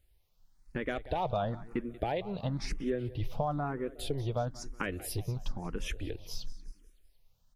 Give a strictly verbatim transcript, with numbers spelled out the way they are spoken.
Er gab dabei in beiden Endspielen die Vorlage zum jeweils einzigen Tor des Spiels.